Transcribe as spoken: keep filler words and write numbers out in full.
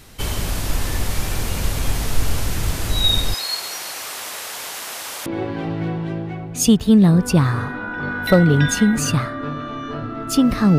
细听老脚，风铃轻响，静看